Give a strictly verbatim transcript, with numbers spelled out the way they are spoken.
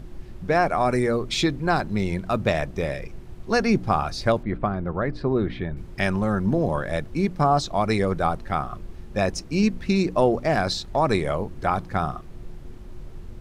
Bad audio should not mean a bad day. Let E P O S help you find the right solution and learn more at E P O S audio dot com. That's E P O S audio dot com.